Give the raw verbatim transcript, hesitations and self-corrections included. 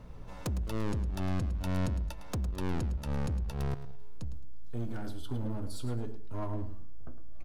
Hey guys, what's going on? It's Sweat It. Um,